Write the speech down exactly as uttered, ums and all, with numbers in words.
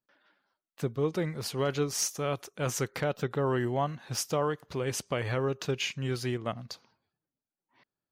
The building is registered as a Category one Historic Place by Heritage New Zealand.